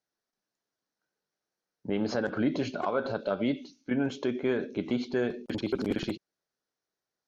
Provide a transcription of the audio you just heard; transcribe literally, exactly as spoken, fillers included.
Neben seiner politischen Arbeit hat David Bühnenstücke, Gedichte, Kurzgeschichten und Geschichten verfasst.